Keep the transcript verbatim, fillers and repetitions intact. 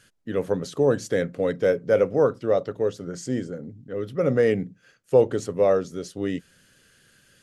you know, from a scoring standpoint that that have worked throughout the course of the season. You know, it's been a main focus of ours this week.